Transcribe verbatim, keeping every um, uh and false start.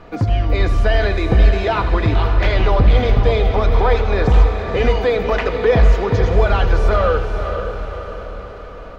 Insanity, mediocrity, and or anything but greatness, anything but the best, which is what I deserve.